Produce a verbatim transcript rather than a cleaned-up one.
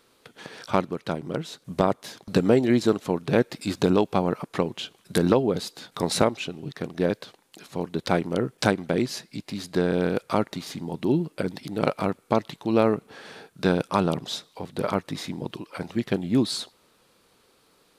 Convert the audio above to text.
hardware timers, but the main reason for that is the low power approach. The lowest consumption we can get for the timer, time base, it is the R T C module, and in our, our particular the alarms of the R T C module, and we can use